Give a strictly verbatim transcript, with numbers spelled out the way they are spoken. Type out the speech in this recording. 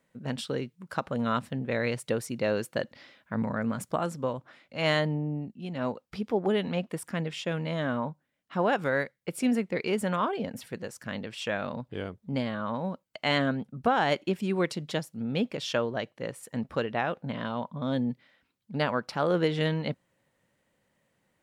eventually coupling off in various do-si-dos that are more and less plausible. And, you know, people wouldn't make this kind of show now. However, it seems like there is an audience for this kind of show yeah. now. Um, but if you were to just make a show like this and put it out now on network television, it